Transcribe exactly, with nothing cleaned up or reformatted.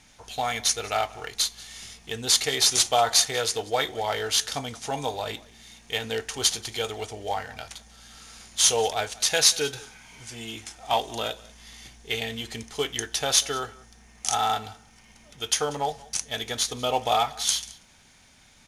appliance that it operates. In this case, this box has the white wires coming from the light, and they're twisted together with a wire nut. So I've tested the outlet, and you can put your tester on the terminal and against the metal box,